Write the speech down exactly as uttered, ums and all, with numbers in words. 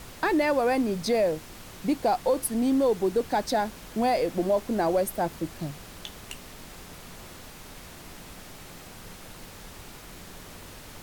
A na-ewere Niger dịka otu n'ime obodo kacha nwee ekpomọkụ na West Africa.